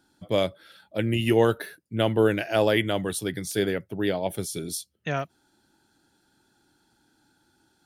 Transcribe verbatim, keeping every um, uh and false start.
a, a New York number and an L A number so they can say they have three offices. Yeah.